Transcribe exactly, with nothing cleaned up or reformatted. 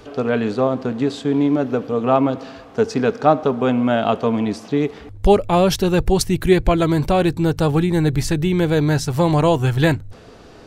të realizohen të gjithë synimet dhe programet të cilet kanë të bëjnë me ato ministri. Por a është edhe posti i krye parlamentarit në tavolinën e bisedimeve mes V M R dhe Vlen?